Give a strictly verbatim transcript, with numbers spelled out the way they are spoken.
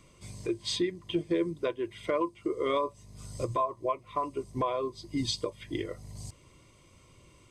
It seemed to him that it fell to earth about one hundred miles east of here.